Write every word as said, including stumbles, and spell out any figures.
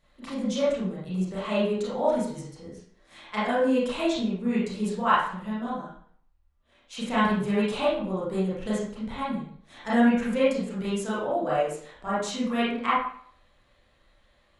It is a gentleman in his behaviour to all his visitors, and only occasionally rude to his wife and her mother. She found him very capable of being a pleasant companion, and only prevented from being so always by too great an act.